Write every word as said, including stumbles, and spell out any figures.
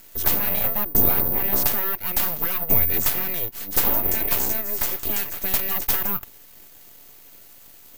Money the black one is cold and the red one is honey. All medicines you can't stand, that's not a